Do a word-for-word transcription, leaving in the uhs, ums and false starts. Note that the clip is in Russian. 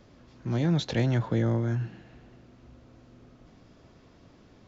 мое настроение хуевое